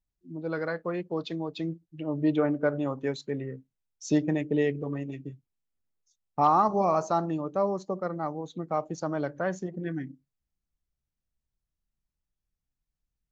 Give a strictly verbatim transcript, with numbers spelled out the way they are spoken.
मुझे लग रहा है कोई कोचिंग वोचिंग भी ज्वाइन करनी होती है उसके लिए, सीखने के लिए एक दो महीने की। हाँ वो आसान नहीं होता वो उसको करना, वो उसमें काफी समय लगता है सीखने में।